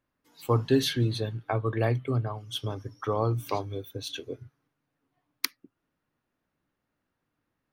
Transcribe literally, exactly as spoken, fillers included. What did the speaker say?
For this reason, I would like to announce my withdrawal from your festival.